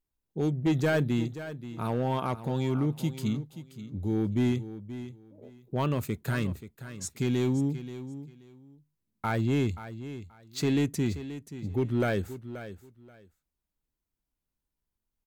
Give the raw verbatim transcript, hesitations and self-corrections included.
ó gbé jáde àwọn akọrin olókìkí Gòbé, One of a Kind, Skelewu, Ayé, Chelete, Good Life.